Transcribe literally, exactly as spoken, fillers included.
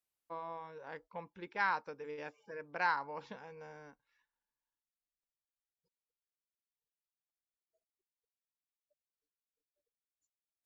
Oh, è complicato, devi essere bravo. Cioè, n-